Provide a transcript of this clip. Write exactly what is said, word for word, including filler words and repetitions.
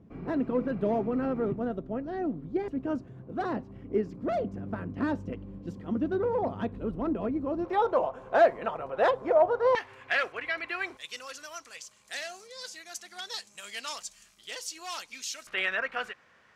And close the door one other, one other point. Oh, yes, because that is great, fantastic. Just come through the door. I close one door, you go through the other door. Oh, you're not over there, you're over there. Oh, what are you going to be doing? Making noise in that one place. Oh, yes, you're going to stick around there. No, you're not. Yes, you are. You should stay in there because it...